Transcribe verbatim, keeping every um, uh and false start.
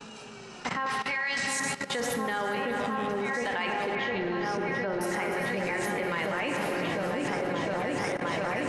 Have parents just knowing that I could choose those kinds of figures in my life.